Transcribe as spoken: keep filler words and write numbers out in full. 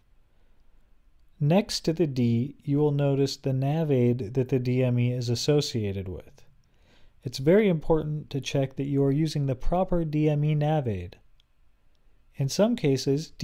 Next to the D, you will notice the NavAid that the D M E is associated with. It's very important to check that you are using the proper D M E NavAid. In some cases,